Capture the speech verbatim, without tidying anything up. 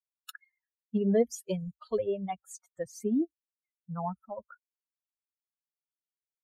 He lives in Play Next the Sea, Norfolk.